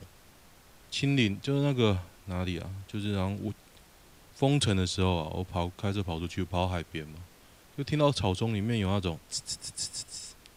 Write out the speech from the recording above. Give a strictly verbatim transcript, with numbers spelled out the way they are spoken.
清零，就是那个哪里啊？就是然后我封城的时候啊，我跑开车跑出去，跑到海边嘛，就听到草丛里面有那种呲呲呲呲呲，